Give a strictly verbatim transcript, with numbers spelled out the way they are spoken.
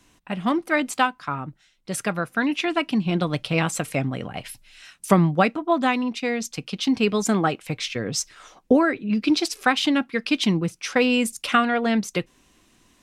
At home threads dot com, discover furniture that can handle the chaos of family life. From wipeable dining chairs to kitchen tables and light fixtures. Or you can just freshen up your kitchen with trays, counter lamps, decor.